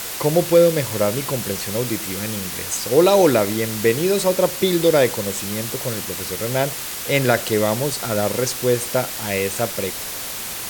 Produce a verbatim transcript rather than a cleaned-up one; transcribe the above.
¿Cómo puedo mejorar mi comprensión auditiva en inglés? Hola, hola, bienvenidos a otra píldora de conocimiento con el profesor Hernán, en la que vamos a dar respuesta a esa pregunta.